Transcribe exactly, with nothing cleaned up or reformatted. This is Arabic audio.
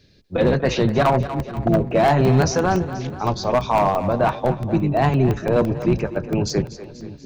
بدات اشجعهم كاهلي مثلا. انا بصراحه بدا حبي للاهلي من خلال ابو تريكه في ألفين وستة.